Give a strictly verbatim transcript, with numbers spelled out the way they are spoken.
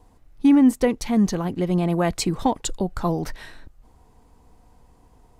Humans don't tend to like living anywhere too hot or cold.